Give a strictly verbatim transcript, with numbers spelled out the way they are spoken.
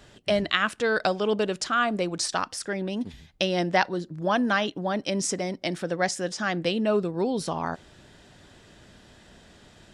And after a little bit of time, they would stop screaming. Mm-hmm. And that was one night, one incident. And for the rest of the time, they know the rules are